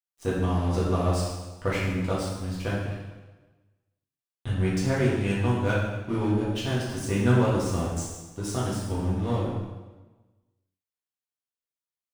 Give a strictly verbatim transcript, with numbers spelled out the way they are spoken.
said Miles at last, brushing the dust from his jacket. "And we tarry here longer, we will have chance to see no other sights. The sun is falling low."